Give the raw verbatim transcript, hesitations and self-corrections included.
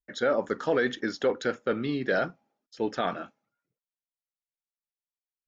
The Rector of the College is Doctor Fahmida Sultana.